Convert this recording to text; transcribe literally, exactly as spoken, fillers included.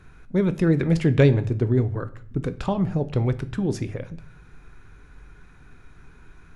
We have a theory that Mister Damon did the real work, but that Tom helped him with the tools he had.